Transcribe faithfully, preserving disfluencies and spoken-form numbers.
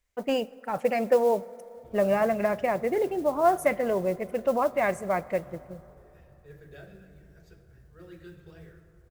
बहुत ही काफ़ी टाइम तो वो लंगड़ा लंगड़ा के आते थे, लेकिन बहुत सेटल हो गए थे, फिर तो बहुत प्यार से बात करते थे।